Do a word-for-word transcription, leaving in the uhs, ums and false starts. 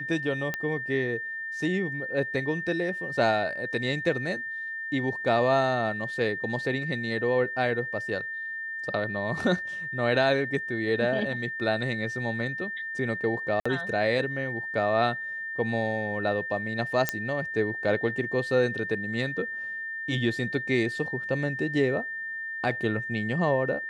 yo no es como que, sí, m- eh, tengo un teléfono, o sea, eh, tenía internet y buscaba, no sé, cómo ser ingeniero aer- aeroespacial, ¿sabes? No, no era algo que estuviera en mis planes en ese momento, sino que buscaba Ah, distraerme, buscaba como la dopamina fácil, ¿no? Este, buscar cualquier cosa de entretenimiento y yo siento que eso justamente lleva a que los niños ahora